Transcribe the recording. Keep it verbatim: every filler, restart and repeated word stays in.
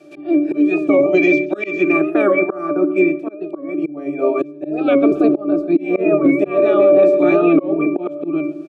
We just talk with this bridge and that ferry ride. Don't get it twisted, but anyway, though. It's, it's we let them sleep on us for years. Yeah, we did. It's like, you know, we bust through the